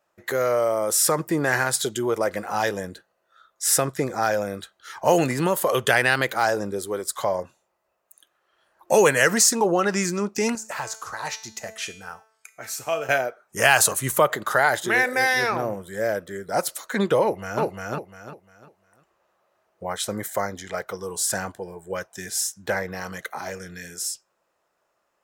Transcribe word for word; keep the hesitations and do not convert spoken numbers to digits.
uh, something that has to do with like an island. Something island. Oh, and these motherfuckers, oh, Dynamic Island is what it's called. Oh, and every single one of these new things has crash detection now. I saw that. Yeah, so if you fucking crash, dude, man, it, it, it knows. Yeah, dude, that's fucking dope, man. Oh, man. Oh, man. Oh, man. Oh, man. Watch, let me find you like a little sample of what this Dynamic Island is.